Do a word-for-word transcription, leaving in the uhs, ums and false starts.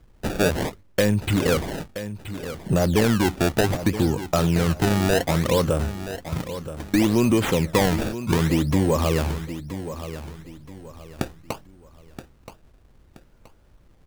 N P F. Na dem dey protect people and maintain law and order. Even though sometimes dem dey do wahala.